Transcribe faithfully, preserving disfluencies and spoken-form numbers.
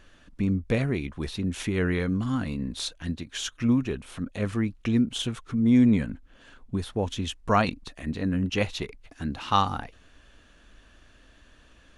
been buried with inferior minds and excluded from every glimpse of communion with what is bright and energetic and high.